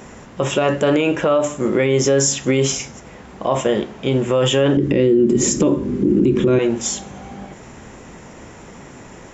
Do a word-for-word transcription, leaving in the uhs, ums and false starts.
A flattening curve raises risks of an inversion and stock declines.